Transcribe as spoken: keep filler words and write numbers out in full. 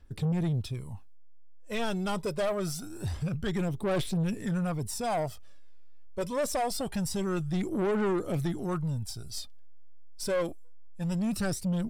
committing to. And not that that was a big enough question in and of itself, but let's also consider the order of the ordinances. So in the New Testament,